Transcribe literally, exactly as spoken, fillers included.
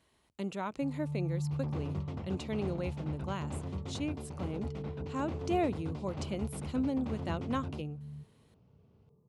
And dropping her fingers quickly and turning away from the glass, she exclaimed, "How dare you, Hortense, come in without knocking?"